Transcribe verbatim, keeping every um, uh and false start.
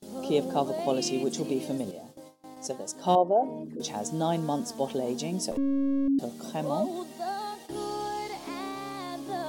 key of Cava quality, which will be familiar. So there's Cava, which has nine months bottle aging, so Crémant.